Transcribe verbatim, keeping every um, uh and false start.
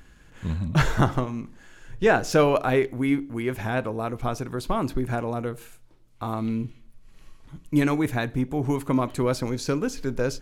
Mm-hmm. um, yeah, so I we we have had a lot of positive response. We've had a lot of, um, you know, we've had people who have come up to us and we've solicited this,